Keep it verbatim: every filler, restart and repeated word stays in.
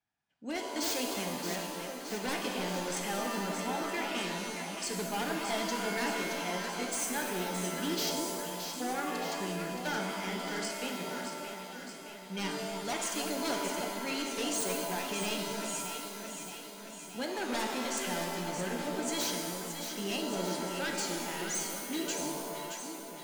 With the shake hand grip, the racket handle is held in the palm of your hand so the bottom edge of the racket head fits snugly in the V shape formed between your thumb and first finger. Now, let's take a look at the three basic racket angles. When the racket is held in the vertical position, the angle is referred to as neutral.